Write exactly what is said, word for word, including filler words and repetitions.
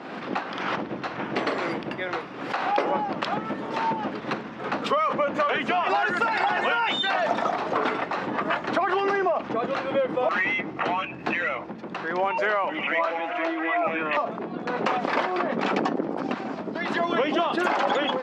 Get him. twelve, put it on. Hey, John, let us say, let us say. Charge one Lima. Charge one Lima very far. three one zero. three one zero. three one zero. three zero. Wait, John. Wait.